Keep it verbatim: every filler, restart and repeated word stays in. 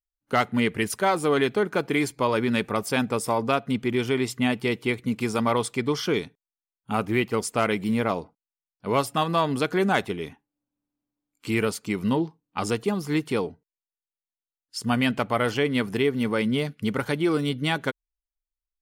Как мы и предсказывали, только три с половиной процента солдат не пережили снятие техники заморозки души, ответил старый генерал. В основном заклинатели. Кирос кивнул, а затем взлетел. С момента поражения в древней войне не проходило ни дня, как